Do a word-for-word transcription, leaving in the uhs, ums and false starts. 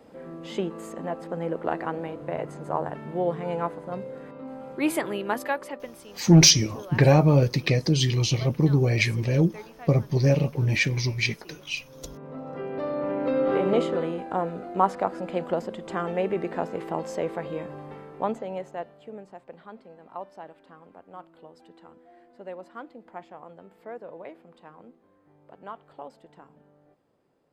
sheets, and that's when they look like unmade beds, and all that wool hanging off of them. Recently, muskox have been seen... Funció: grava etiquetes i les reprodueix en veu per poder reconèixer els objectes. Initially, um, musk oxen came closer to town, maybe because they felt safer here. One thing is that humans have been hunting them outside of town, but not close to town. So there was hunting pressure on them further away from town, but not close to town.